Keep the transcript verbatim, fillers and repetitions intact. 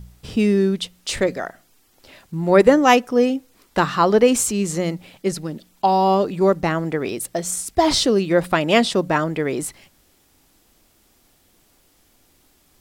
huge trigger. More than likely, the holiday season is when all your boundaries, especially your financial boundaries,